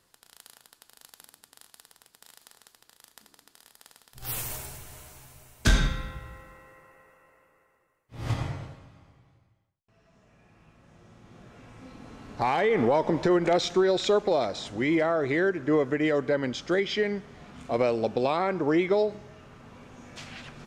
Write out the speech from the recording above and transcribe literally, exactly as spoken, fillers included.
Hi, and welcome to Industrial Surplus. We are here to do a video demonstration of a LeBlond Regal